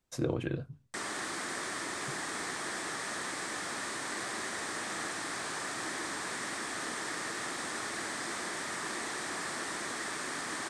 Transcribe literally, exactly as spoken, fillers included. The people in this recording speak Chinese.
是我觉得。